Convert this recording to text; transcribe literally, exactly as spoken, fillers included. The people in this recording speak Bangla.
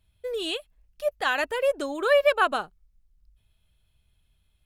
নিয়ে কি তাড়াতাড়ি দৌড়োয় রে বাবা!